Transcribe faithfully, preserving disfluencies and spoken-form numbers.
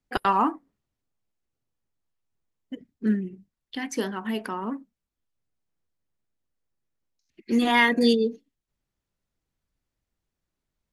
có. Ừ. Các trường học hay có. Nhà thì